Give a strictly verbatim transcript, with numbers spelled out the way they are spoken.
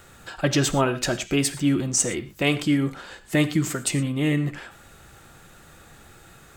I just wanted to touch base with you and say thank you. Thank you for tuning in.